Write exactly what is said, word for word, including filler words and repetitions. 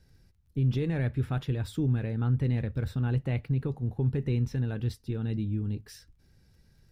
In genere è più facile assumere e mantenere personale tecnico con competenze nella gestione di Unix.